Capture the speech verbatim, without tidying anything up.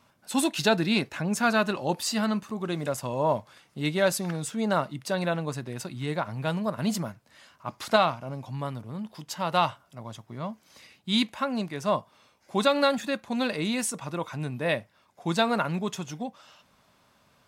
소속 기자들이 당사자들 없이 하는 프로그램이라서 얘기할 수 있는 수위나 입장이라는 것에 대해서 이해가 안 가는 건 아니지만 아프다라는 것만으로는 구차하다라고 하셨고요. 이팡님께서 고장난 휴대폰을 에이에스 받으러 갔는데 고장은 안 고쳐주고